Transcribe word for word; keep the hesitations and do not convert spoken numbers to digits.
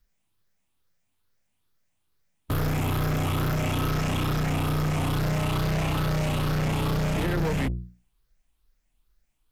Here will be